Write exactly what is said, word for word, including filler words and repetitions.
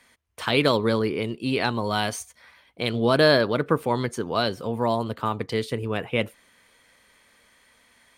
title really in E M L S. And what a what a performance it was overall in the competition. He went he had